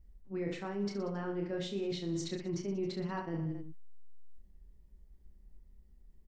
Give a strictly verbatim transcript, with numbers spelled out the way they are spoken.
We're trying to allow negotiations to continue to happen.